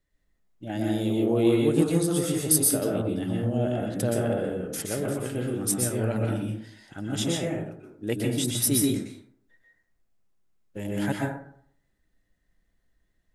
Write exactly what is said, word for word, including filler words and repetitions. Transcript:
يعني ووجهة نظري فيه بسيطة أوي، إن هو أنت في الأول وفي الآخر الرومانسية عبارة عن إيه؟ عن مشاعر، لكن مش تمثيل. فاهم حاجة؟